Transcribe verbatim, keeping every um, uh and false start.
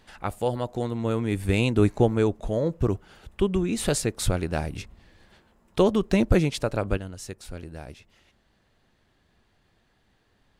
a forma como eu me vendo e como eu compro, tudo isso é sexualidade. Todo o tempo a gente está trabalhando a sexualidade.